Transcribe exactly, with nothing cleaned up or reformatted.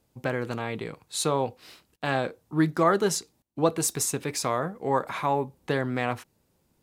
better than I do. So uh, regardless what the specifics are or how they're manifest,